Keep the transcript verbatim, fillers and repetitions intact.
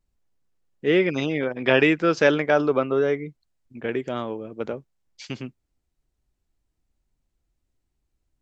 एक नहीं, घड़ी तो सेल निकाल दो बंद हो जाएगी। घड़ी कहाँ होगा बताओ।